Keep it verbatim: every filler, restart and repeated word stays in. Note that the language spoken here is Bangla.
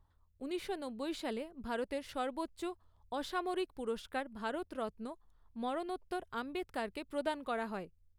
ঊনিশশো নব্বই সালে ভারতের সর্বোচ্চ অসামরিক পুরস্কার ভারতরত্ন মরণোত্তর আম্বেদকরকে প্রদান করা হয়।